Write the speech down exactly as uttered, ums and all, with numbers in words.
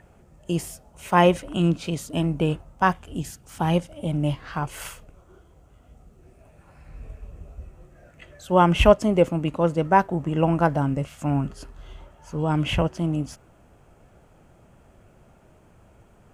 is five inches and the back is five and a half. So I'm shortening the front because the back will be longer than the front, so I'm shortening it.